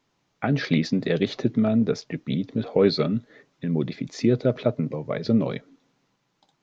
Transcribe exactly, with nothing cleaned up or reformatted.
Anschließend errichtet man das Gebiet mit Häusern in modifizierter Plattenbauweise neu.